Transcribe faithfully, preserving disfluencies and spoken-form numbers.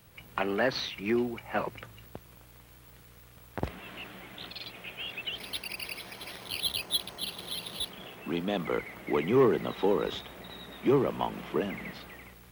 unless you help. Remember, when you're in the forest, you're among friends.